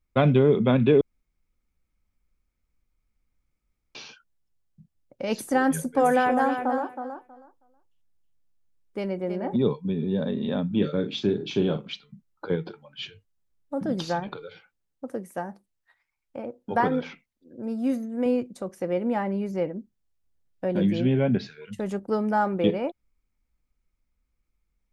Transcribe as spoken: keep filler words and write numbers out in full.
Ben de ben de Spor Ekstrem yapmayı sporlardan falan denedin mi? yok ya, ya bir ara işte şey yapmıştım. Kaya tırmanışı. O da Bir iki sene güzel. kadar. O da güzel. E, O ben kadar. yüzmeyi çok severim. Yani yüzerim. Ha, Öyle diyeyim. yüzmeyi ben de severim. Çocukluğumdan Ge- beri.